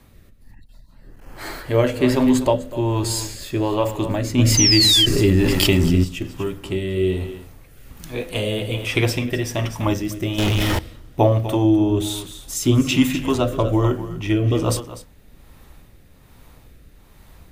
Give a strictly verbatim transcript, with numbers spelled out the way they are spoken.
Eu acho que esse é um dos tópicos filosóficos mais sensíveis que existe, porque é, é, chega a ser interessante como existem pontos científicos a favor de ambas as